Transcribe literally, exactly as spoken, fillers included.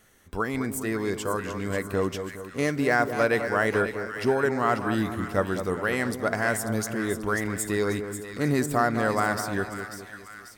Brandon Staley, the Chargers' new head coach, and the Athletic writer Jordan Rodriguez, who covers the Rams but has some history with Brandon Staley in his time there last year.